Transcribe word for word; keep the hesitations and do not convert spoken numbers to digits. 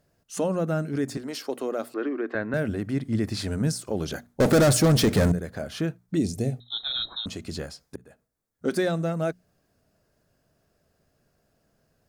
Sonradan üretilmiş fotoğrafları üretenlerle bir iletişimimiz olacak. Operasyon çekenlere karşı biz de çekeceğiz dedi. Öte yandan